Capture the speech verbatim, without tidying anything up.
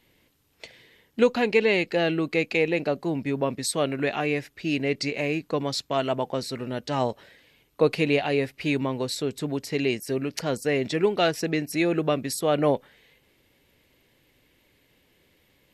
Lukhangeleka lukekele ngakumbi ubambiswano lwe-I F P ne-D A komasipala bakwaZulu-Natal. Kokheli ye-I F P uMangosuthu Buthelezi uluchaze nje lungasebenziyo lubambiswano